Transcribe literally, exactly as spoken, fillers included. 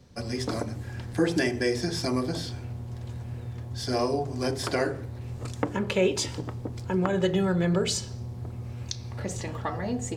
At least on a first name basis, some of us. So let's start. I'm Kate. I'm one of the newer members. Kristen Crumray,